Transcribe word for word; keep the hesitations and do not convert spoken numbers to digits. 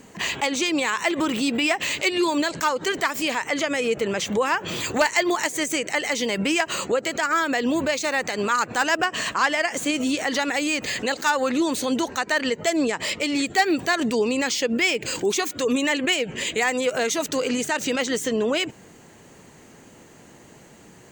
الجامعة البورقيبية اليوم نلقاو ترتع فيها الجمعيات المشبوهة والمؤسسات الأجنبية وتتعامل مباشرة مع الطلبة. على رأس هذه الجمعيات نلقاو اليوم صندوق قطر للتنمية اللي تم طرده من الشباك وشفتوا من الباب، يعني شفتوا اللي صار في مجلس النواب.